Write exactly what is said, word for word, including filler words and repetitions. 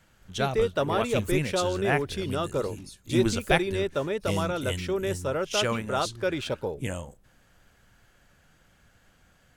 તે તમારી અપેક્ષાઓને ઓછી ન કરો, જેથી કરીને તમે તમારા લક્ષ્યોને સરળતાથી પ્રાપ્ત કરી શકો.